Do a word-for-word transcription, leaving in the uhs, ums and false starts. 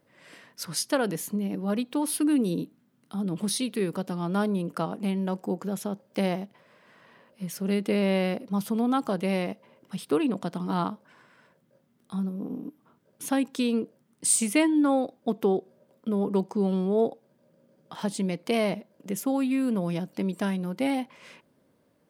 そしたらですね、割とすぐにあの欲しいという方が何人か連絡をくださって、それで、まあ、その中で一人の方があの最近自然の音の録音を始めて、でそういうのをやってみたいので